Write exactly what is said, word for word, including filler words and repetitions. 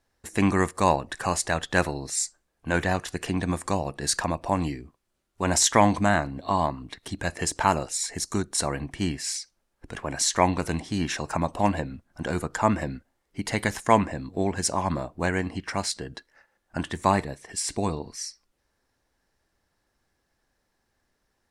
The finger of God cast out devils. No doubt the kingdom of God is come upon you. When a strong man, armed, keepeth his palace, his goods are in peace. But when a stronger than he shall come upon him, and overcome him, he taketh from him all his armour wherein he trusted, and divideth his spoils.